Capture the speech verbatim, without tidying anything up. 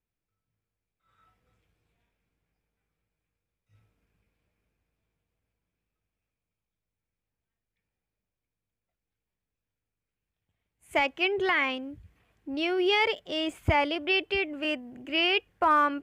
Second line, New Year is celebrated with great pomp